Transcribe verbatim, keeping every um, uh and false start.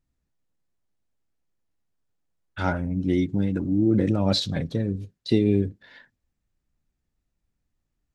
Thời gì mới đủ để lo mày chứ chứ